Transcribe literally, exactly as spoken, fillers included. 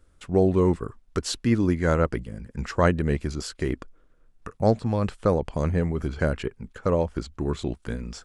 rolled over, but speedily got up again and tried to make his escape. But Altamont fell upon him with his hatchet and cut off his dorsal fins.